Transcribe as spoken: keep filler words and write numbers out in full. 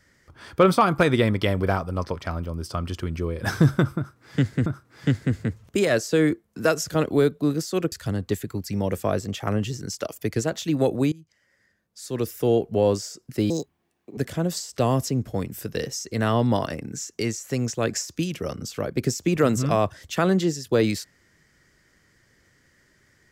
But I'm starting to play the game again without the Nuzlocke challenge on this time, just to enjoy it. But yeah, so that's kind of, we're, we're sort of kind of difficulty modifiers and challenges and stuff, because actually what we sort of thought was the the kind of starting point for this in our minds is things like speedruns, right? Because speedruns mm-hmm. are, challenges is where you